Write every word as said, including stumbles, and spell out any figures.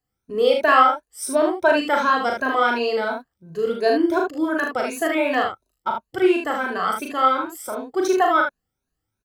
नेता स्वं परितः वर्तमानेन दुर्गन्धपूर्णपरिसरेण अप्रीतः नासिकां सङ्कुचितवान्।